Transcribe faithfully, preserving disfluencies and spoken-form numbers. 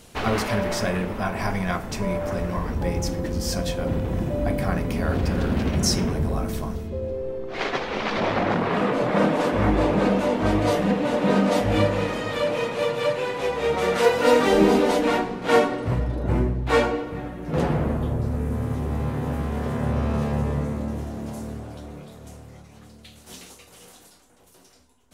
I was kind of excited about having an opportunity to play Norman Bates because it's such an iconic character. It seemed like a lot of fun.